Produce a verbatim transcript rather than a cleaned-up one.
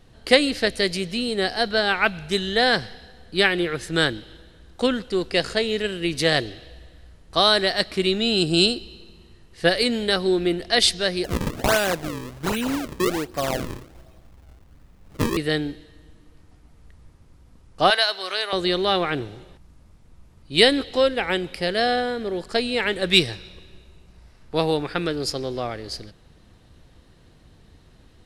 كيف تجدين أبا عبد الله يعني عثمان؟ قلت كخير الرجال. قال أكرميه فإنه من أشبه أصحابي بي خلقا. إذن قال أبو هريرة رضي الله عنه ينقل عن كلام رقية عن أبيها وهو محمد صلى الله عليه وسلم.